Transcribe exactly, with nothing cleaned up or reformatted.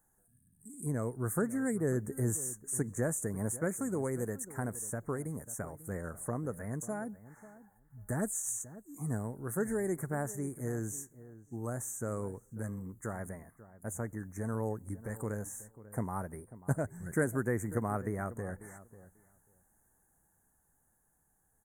You know, refrigerated is suggesting, and especially the way that it's kind of separating itself there from the van side, that's, you know, refrigerated capacity is less so than dry van. That's like your general ubiquitous commodity, transportation commodity out there.